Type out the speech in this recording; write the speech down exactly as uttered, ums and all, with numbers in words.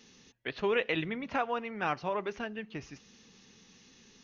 به طور علمی می توانیم مرزها را بسنجیم که سیستم